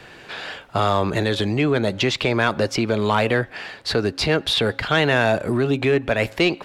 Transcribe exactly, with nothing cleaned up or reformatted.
Um, and there's a new one that just came out that's even lighter. So the temps are kind of really good, but I think